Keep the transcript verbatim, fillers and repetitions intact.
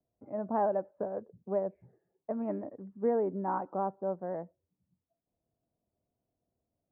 in a pilot episode with, I mean, really not glossed over.